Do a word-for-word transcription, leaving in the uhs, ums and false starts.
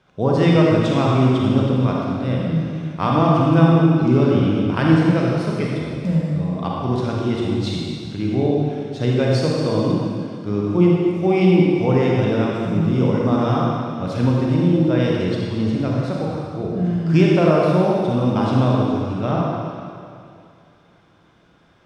어제가 결정하기 전이었던 것 같은데 아마 김남국 의원이 많이 생각을 했었겠죠. 네. 어, 앞으로 자기의 정치 그리고 자기가 했었던 그 코인, 코인 거래에 관련한 부분들이 얼마나 어, 잘못된 행위인가에 대해서 본인이 생각을 했을 것 같고 음. 그에 따라서 저는 마지막으로 자기가